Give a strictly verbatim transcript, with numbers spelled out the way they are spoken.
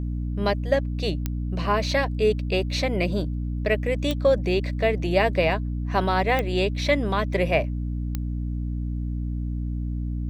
मतलब कि, भाषा एक एक्शन नहीं, प्रकृति को देखकर दिया गया, हमारा रिएक्शन मात्र है।